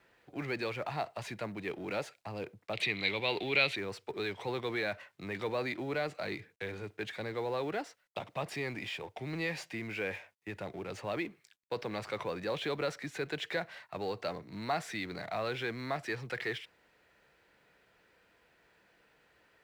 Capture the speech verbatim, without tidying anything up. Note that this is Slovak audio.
už vedel, že aha, asi tam bude úraz, ale pacient negoval úraz, jeho, spo- jeho kolegovia negovali úraz, aj er zet péčka negovala úraz. Tak pacient išiel ku mne s tým, že je tam úraz hlavy. Potom naskakovali ďalšie obrázky z cé téčka a bolo tam masívne, ale že masívne, ja som také ešte